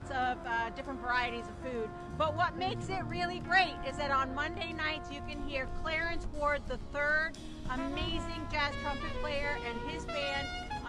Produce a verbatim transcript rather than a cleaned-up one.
of uh, different varieties of food. But what makes it really great is that on Monday nights you can hear Clarence Ward the third, amazing jazz trumpet player, and his band